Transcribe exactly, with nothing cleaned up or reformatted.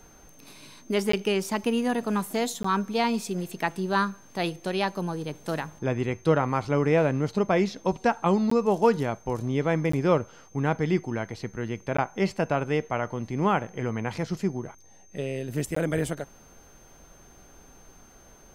desde que se ha querido reconocer su amplia y significativa trayectoria como directora. La directora más laureada en nuestro país opta a un nuevo Goya por Nieva en Benidorm, una película que se proyectará esta tarde para continuar el homenaje a su figura. El festival en varias ocasiones